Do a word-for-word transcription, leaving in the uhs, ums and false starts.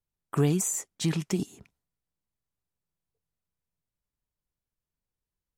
Grace Gildee.